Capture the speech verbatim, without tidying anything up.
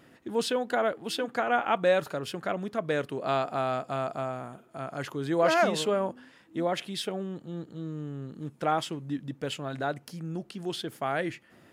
E você é um cara, você é um cara aberto, cara. Você é um cara muito aberto a, a, a, a, às coisas. Eu acho é, que isso eu... é... Eu acho que isso é um, um, um traço de, de personalidade que no que você faz